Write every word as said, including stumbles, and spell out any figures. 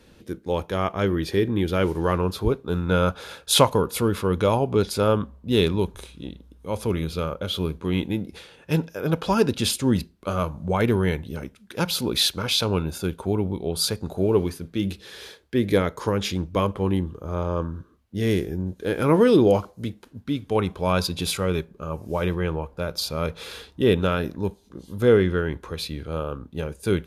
like uh, over his head, and he was able to run onto it and uh, soccer it through for a goal. But um, yeah, look, I thought he was uh, absolutely brilliant, and, and and a player that just threw his um, weight around. You know, absolutely smashed someone in the third quarter or second quarter with a big, big uh, crunching bump on him. Um, yeah, and and I really like big big body players that just throw their uh, weight around like that. So yeah, no, look, very very impressive. Um, you know, third